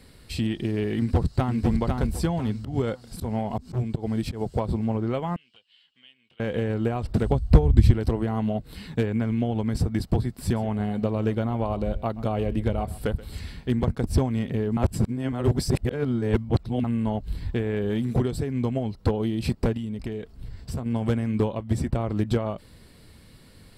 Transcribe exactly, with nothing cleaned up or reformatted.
eh, importanti imbarcazioni, due sono appunto, come dicevo, qua sul molo di Levante, mentre eh, le altre quattordici le troviamo eh, nel molo messo a disposizione dalla Lega Navale a Gaia di Garaffe. Imbarcazioni eh, stanno eh, incuriosendo molto i cittadini che stanno venendo a visitarli già